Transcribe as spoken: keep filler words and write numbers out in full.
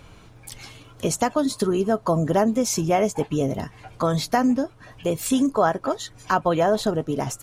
Está construido con grandes sillares de piedra, constando de cinco arcos apoyados sobre pilastras.